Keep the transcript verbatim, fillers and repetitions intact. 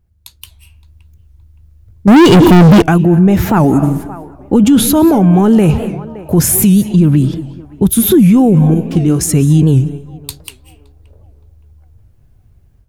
Ní nǹkan bíi aago mẹ́fà òru, ojú sánmọ̀ mọ́lẹ̀, kò sí ìrì, òtútù yóò mú kílẹ̀ ọ̀sẹ̀ yìí ni.